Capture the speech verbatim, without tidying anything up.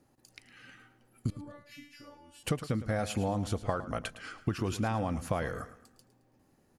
The route she chose took them past Long's apartment, which was now on fire.